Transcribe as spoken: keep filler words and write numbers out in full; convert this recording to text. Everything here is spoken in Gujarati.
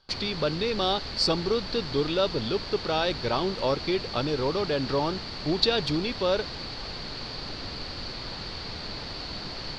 બંનેમાં સમૃદ્ધ દુર્લભ લુપ્તપ્રાય ગ્રાઉન્ડ ઓર્કિડ અને રોડોડેન્ડ્રોન, ઊંચા જ્યુનિપર